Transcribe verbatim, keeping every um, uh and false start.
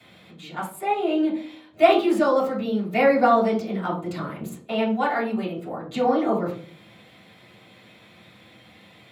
Just saying. Thank you, Zola, for being very relevant and of the times. And what are you waiting for? Join over